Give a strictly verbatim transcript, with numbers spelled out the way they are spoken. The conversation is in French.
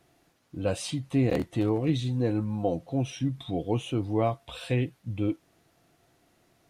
La cité a été originellement conçue pour recevoir près de .